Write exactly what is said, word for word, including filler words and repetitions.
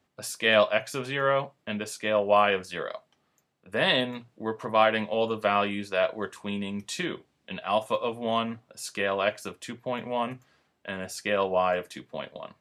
a scale x of zero, and a scale y of zero. Then we're providing all the values that we're tweening to, an alpha of one, a scale x of two point one, and a scale y of two point one.